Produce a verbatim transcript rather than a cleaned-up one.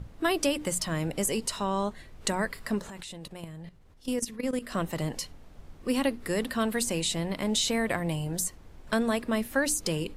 My date this time is a tall, dark-complexioned man. He is really confident. We had a good conversation and shared our names. Unlike my first date,